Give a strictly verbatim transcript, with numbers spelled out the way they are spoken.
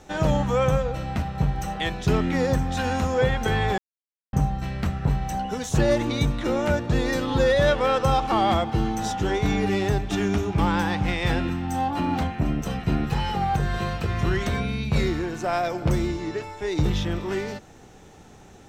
Over and took it to a man who said he could deliver the harp straight into my hand. Three years I waited patiently